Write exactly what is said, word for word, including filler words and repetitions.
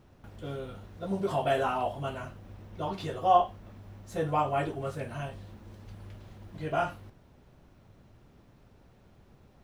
เออแล้วมึงไปขอใบลาออกเข้ามานะแล้วก็เขียนแล้วก็เซ็นวางไว้เดี๋ยวกูมาเซ็นให้โอเคปะ